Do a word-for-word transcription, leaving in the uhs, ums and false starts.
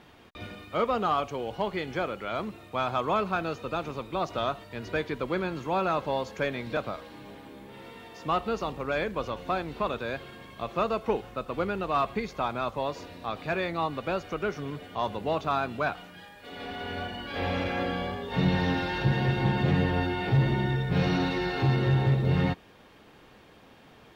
Over now to Hawkin Aerodrome, where Her Royal Highness the Duchess of Gloucester inspected the Women's Royal Air Force Training Depot. Smartness on parade was of fine quality, a further proof that the women of our peacetime Air Force are carrying on the best tradition of the wartime W E F.